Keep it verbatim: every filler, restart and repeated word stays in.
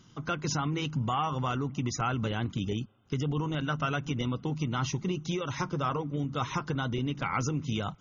मक्का के सामने एक बाग वालों की मिसाल बयान की गई कि जब उन्होंने अल्लाह ताला की नेमतों की नाशुक्री की और हकदारों को उनका हक ना देने का आज़म किया